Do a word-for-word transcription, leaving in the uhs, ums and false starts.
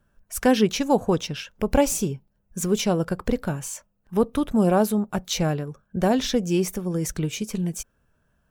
«Скажи, чего хочешь? Попроси», — звучало как приказ. Вот тут мой разум отчалил. Дальше действовала исключительно